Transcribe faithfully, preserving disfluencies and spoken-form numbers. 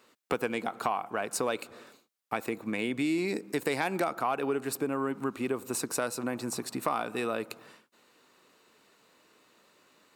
but then they got caught, right? So like, I think maybe if they hadn't got caught, it would have just been a re- repeat of the success of nineteen sixty-five. They like